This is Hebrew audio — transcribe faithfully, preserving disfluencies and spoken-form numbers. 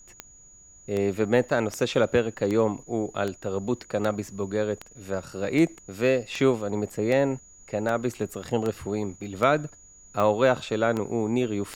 ובאמת הנושא של הפרק היום הוא על תרבות קנאביס בוגרת ואחראית, ושוב אני מציין, קנאביס לצרכים רפואיים בלבד. האורח שלנו הוא ניר יופטרו.